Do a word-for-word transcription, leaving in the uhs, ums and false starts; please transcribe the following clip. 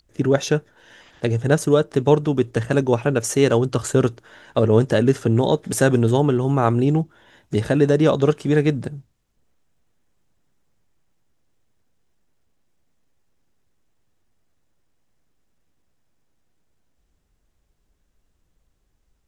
كتير وحشه. لكن في نفس الوقت برضه بتدخلك جوه حاله نفسيه لو انت خسرت، او لو انت قلت في النقط بسبب النظام اللي هم عاملينه، بيخلي ده ليه اضرار كبيره جدا.